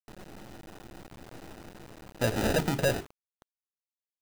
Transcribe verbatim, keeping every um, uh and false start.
ثلاثين ألف من ثلاثة